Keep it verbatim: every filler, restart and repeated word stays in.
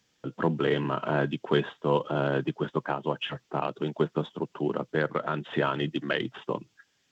il problema eh, di, questo, eh, di questo caso accertato in questa struttura per anziani di Maidstone.